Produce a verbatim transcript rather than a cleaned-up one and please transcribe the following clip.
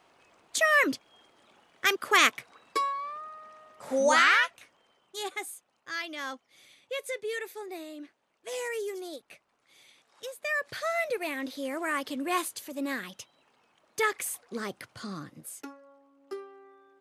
Charmed. I'm Quack. Quack? Yes, I know. It's a beautiful name. Very unique. Is there a pond around here where I can rest for the night? Ducks like ponds.